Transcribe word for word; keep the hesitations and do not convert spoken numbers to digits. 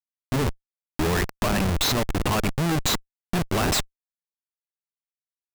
glorifying himself in haughty words and blasphemy.